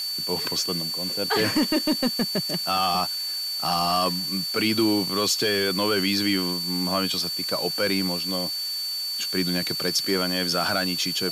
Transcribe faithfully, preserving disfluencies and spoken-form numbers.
po poslednom koncerte. A, a prídu proste nové výzvy, hlavne čo sa týka opery, možno už prídu nejaké predspievanie v zahraničí, čo je